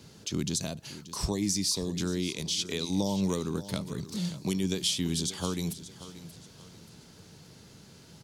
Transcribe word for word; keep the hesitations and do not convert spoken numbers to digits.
She had just had crazy surgery and she, a long road to recovery. We knew that she was just hurting